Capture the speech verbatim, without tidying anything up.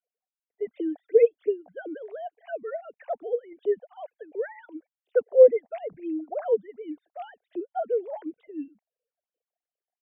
The two straight tubes on the left hover a couple inches off the ground, supported by being welded in spots to other long tubes.